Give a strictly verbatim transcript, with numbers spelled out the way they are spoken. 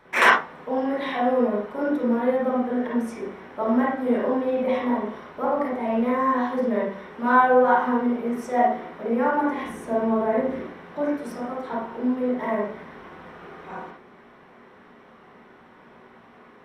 أم حنون كنت مريضا بالأمس، ضمتني أمي بحنان وبكت عيناها حزنا ما أروعها من إنسان، واليوم تحسن وضعي قلت ستضحك أمي الآن.